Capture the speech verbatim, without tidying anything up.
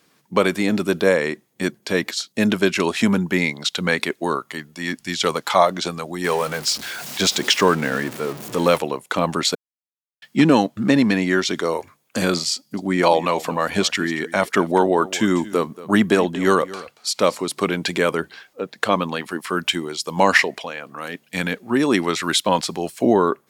But at the end of the day, it takes individual human beings to make it work. The, these are the cogs in the wheel, and it's just extraordinary, the, the level of conversation. You know, many, many years ago, as we all know from our history, after World War Two, the Rebuild Europe stuff was put in together, commonly referred to as the Marshall Plan, right? And it really was responsible for